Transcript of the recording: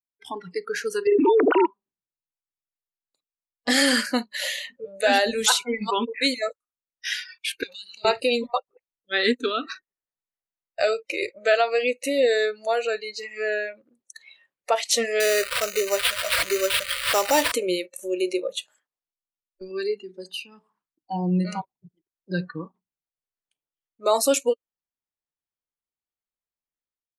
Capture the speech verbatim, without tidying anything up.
prendre quelque chose avec vous? Bah, logiquement, oui. Hein. Je peux marquer une banque. Ouais, et toi? Ok. Bah, la vérité, euh, moi, j'allais dire euh, partir euh, prendre des voitures. Acheter des voitures. Enfin, pas acheter, mais voler des voitures. Voler des voitures en étant... Mm. D'accord. Bah, en soi, je pourrais